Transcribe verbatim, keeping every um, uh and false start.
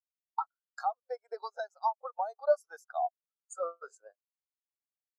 あ、完璧でございます。あ、これマイクラスですか？そうですね。